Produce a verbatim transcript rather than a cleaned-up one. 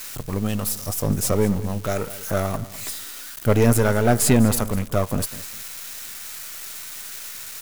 por lo menos hasta donde sabemos, ¿no? Gar, uh, Guardianes de la Galaxia no está conectado con esto.